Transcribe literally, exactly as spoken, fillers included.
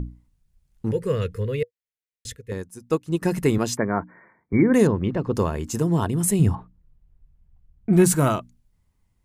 僕はこの家らしくてずっと気にかけていましたが、幽霊を見たことは一度もありませんよ。ですが、